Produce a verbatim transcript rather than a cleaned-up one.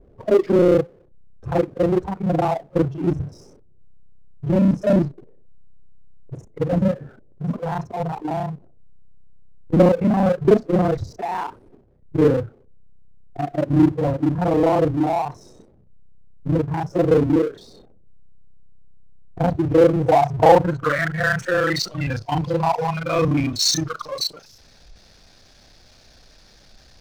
culture type that we're talking about for Jesus. James says it doesn't, it doesn't last all that long. You know, in our just in our staff here at, at Newport, we've had a lot of loss in the past several years. Pastor Jordan's lost both his grandparents very recently and his uncle not long ago, who he was super close with.